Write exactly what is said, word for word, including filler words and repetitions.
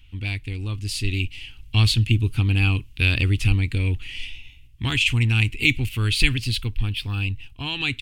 I'm back there. Love the city. Awesome people coming out uh, every time I go. March twenty-ninth, April first, San Francisco Punchline. All my